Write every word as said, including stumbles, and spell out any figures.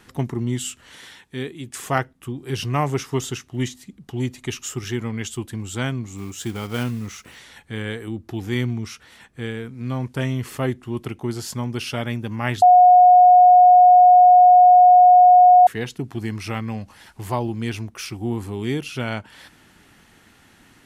de compromisso e, de facto, as novas forças políticas que surgiram nestes últimos anos, os Cidadanos, o Podemos, não têm feito outra coisa senão deixar ainda mais festa. O Podemos já não vale o mesmo que chegou a valer, já...